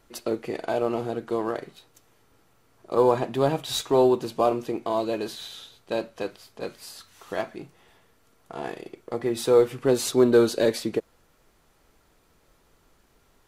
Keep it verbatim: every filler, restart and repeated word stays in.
Okay, I don't know how to go right. Oh, I ha do I have to scroll with this bottom thing? Oh, that is that that's that's crappy. I okay. So if you press Windows X, you get.